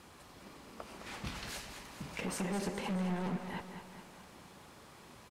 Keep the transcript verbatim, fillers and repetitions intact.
Okay, so here's a pin out.